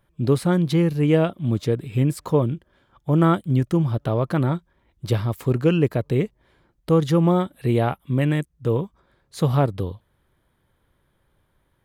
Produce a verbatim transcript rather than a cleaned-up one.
ᱫᱳᱥᱟᱱᱡᱮᱨ ᱨᱮᱭᱟᱜ ᱢᱩᱪᱟᱹᱫ ᱦᱤᱸᱥ ᱠᱷᱚᱱ ᱚᱱᱟ ᱧᱩᱛᱩᱢ ᱦᱟᱛᱟᱣ ᱟᱠᱟᱱᱟ, ᱡᱟᱦᱟᱸ ᱯᱷᱩᱨᱜᱟᱹᱞ ᱞᱮᱠᱟᱛᱮ ᱛᱚᱨᱡᱚᱢᱟ ᱨᱮᱭᱟᱜ ᱢᱮᱱᱮᱫ ᱫᱚ ᱥᱳᱣᱦᱟᱫᱨᱚ ᱾